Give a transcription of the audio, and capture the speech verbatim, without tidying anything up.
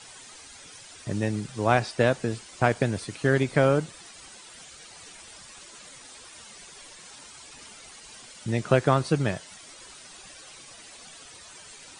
And then the last step is type in the security code. And then click on submit.